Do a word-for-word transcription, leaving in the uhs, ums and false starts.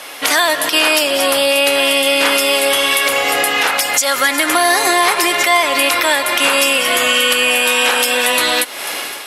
থাকে जवन मान कर काके।